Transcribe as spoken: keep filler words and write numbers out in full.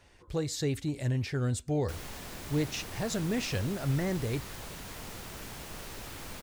Workplace Safety and Insurance Board, which has a mission, a mandate